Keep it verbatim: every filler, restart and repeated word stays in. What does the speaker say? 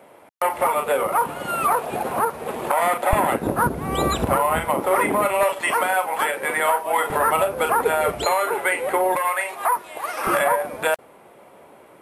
I'm trying to do it. Oh, time. Time. I thought he might have lost his marbles yet to the old boy for a minute, but uh, time's been called on him. And... Uh,